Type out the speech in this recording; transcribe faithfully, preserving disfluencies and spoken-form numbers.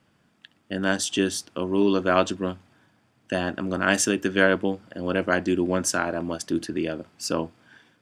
and that's just a rule of algebra that I'm going to isolate the variable, and whatever I do to one side I must do to the other. So